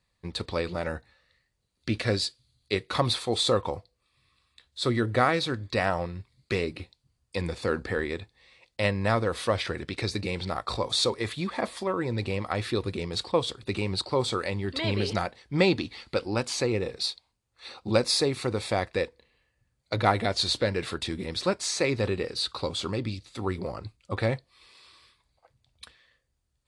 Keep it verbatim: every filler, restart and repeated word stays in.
to play Leonard because it comes full circle. So your guys are down big in the third period, and now they're frustrated because the game's not close. So if you have Fleury in the game, I feel the game is closer. The game is closer, and your team maybe. is not. Maybe, but let's say it is. Let's say for the fact that a guy got suspended for two games. Let's say that it is closer, maybe three one, okay?